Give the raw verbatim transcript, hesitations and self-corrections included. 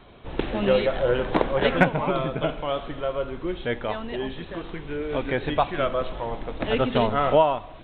On est... euh, regardez, je prends un truc là-bas de gauche. D'accord. Et, et jusqu'au truc de... Ok, c'est parti. Là-bas, je prends un... Attention, trois.